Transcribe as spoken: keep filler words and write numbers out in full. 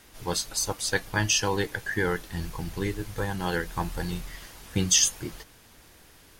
was subsequently acquired and completed by another company, Finchspeed.